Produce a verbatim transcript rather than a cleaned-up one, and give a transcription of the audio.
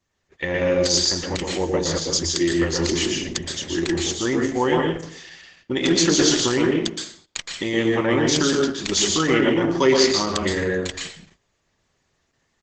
And this is a twenty-four by seven sixty-eight resolution. Just read your screen for you. I'm going to insert the screen, and when I insert the screen, I'm going to place on here